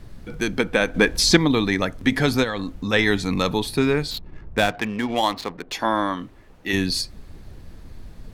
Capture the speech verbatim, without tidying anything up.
But that, that similarly, like, because there are layers and levels to this, that the nuance of the term is